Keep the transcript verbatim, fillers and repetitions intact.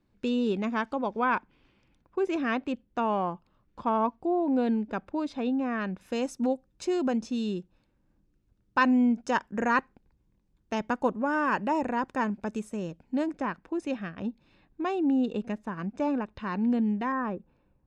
ปีนะคะก็บอกว่าผู้เสียหายติดต่อขอกู้เงินกับผู้ใช้งาน Facebook ชื่อบัญชีปัญจรัตน์แต่ปรากฏว่าได้รับการปฏิเสธเนื่องจากผู้เสียหายไม่มีเอกสารแจ้งหลักฐานเงินได้